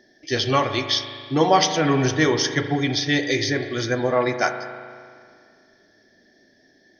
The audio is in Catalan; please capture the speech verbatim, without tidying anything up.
Els mites nòrdics no mostren uns déus que puguin ser exemples de moralitat.